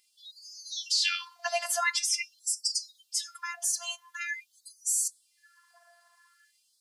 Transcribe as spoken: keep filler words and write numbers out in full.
So I think it's so interesting to talk about Sweden there because